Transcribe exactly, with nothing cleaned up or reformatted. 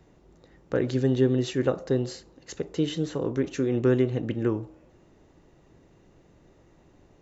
But given Germany's reluctance, expectations for a breakthrough in Berlin had been low.